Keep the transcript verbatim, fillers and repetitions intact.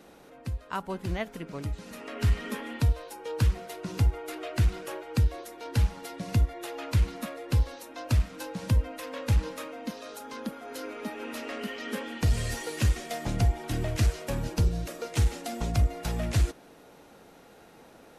Από την ΕΡΤ Τρίπολης.